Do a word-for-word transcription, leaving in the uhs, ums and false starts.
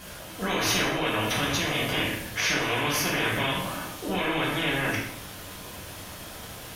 若谢沃农村居民地是俄罗斯联邦沃洛涅日